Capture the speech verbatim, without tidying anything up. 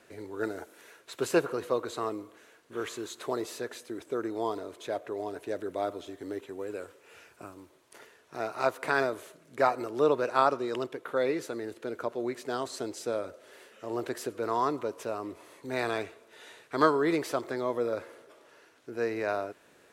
And we're going to specifically focus on verses twenty-six through thirty-one of chapter one. If you have your Bibles, you can make your way there. Um, uh, I've kind of gotten a little bit out of the Olympic craze. I mean, it's been a couple weeks now since uh, Olympics have been on, but um, man, I I remember reading something over the the uh,